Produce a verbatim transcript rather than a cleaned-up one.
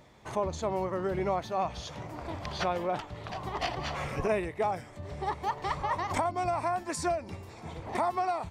follow someone with a really nice ass. So uh, there you go. Pamela Henderson! Pamela!